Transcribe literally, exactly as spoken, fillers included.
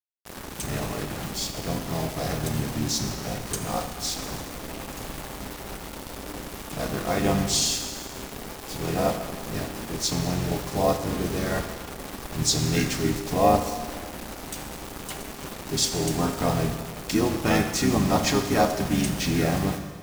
aliens. I don't know if I have any of these in the bank or not, so. Other items, split up. Yeah, get some one wool cloth over there, and some Maitreave cloth. This will work on a guild bank too. I'm not sure if you have to be G M